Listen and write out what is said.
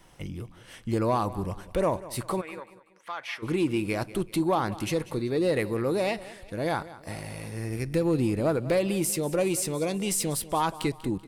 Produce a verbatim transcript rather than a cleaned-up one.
meglio, glielo auguro, però siccome io faccio critiche a tutti quanti, cerco di vedere quello che è, cioè raga, eh, che devo dire, vabbè, bellissimo, bravissimo, grandissimo, spacchi e tutto,